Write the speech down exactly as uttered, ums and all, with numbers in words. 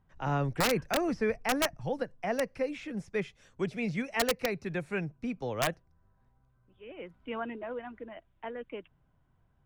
Um, great. Oh, so alle- hold it. Allocation special, which means you allocate to different people, right? Yes. Do you want to know when I'm going to allocate